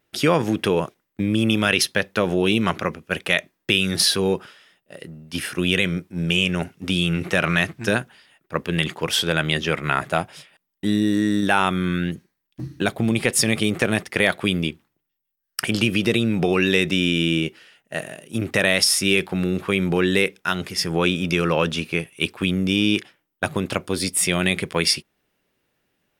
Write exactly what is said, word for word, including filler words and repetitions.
che ho avuto minima rispetto a voi, ma proprio perché penso eh, di fruire meno di internet mm. proprio nel corso della mia giornata. La, la comunicazione che internet crea, quindi il dividere in bolle di eh, interessi e comunque in bolle anche se vuoi ideologiche, e quindi la contrapposizione che poi si